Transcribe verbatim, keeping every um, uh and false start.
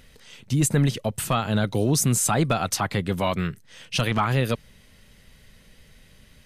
Die ist nämlich Opfer einer großen Cyberattacke geworden. Charivari